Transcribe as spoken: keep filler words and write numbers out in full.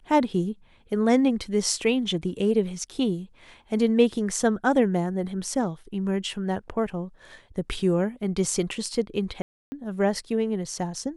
Had he, in lending to this stranger the aid of his key, and in making some other man than himself emerge from that portal, the pure and disinterested intention of rescuing an assassin?